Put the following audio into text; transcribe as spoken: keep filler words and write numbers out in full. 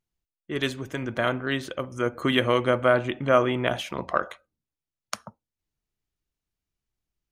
It is within the boundaries of the Cuyahoga Valley National Park.